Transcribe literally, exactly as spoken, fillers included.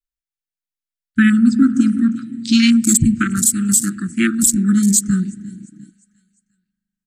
pero al mismo tiempo quieren que esta información les sea confiable, segura y estable.